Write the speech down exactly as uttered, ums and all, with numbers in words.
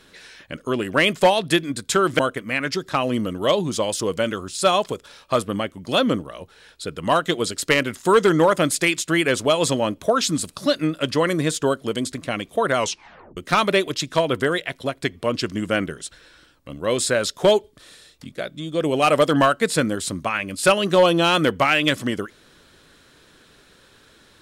And early rainfall didn't deter market manager Colleen Monroe, who's also a vendor herself with husband Michael Glenn Monroe, said the market was expanded further north on State Street as well as along portions of Clinton adjoining the historic Livingston County Courthouse to accommodate what she called a very eclectic bunch of new vendors. Monroe says, quote, you got you go to a lot of other markets and there's some buying and selling going on. They're buying it from either